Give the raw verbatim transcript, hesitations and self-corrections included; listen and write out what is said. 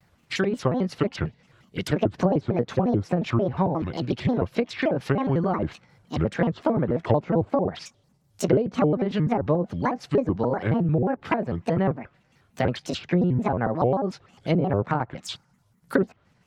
Tree's science fiction. It took its place in the twentieth century home and became a fixture of family life and a transformative cultural force. Today, televisions are both less visible and more present than ever, thanks to screens on our walls and in our pockets. Chris,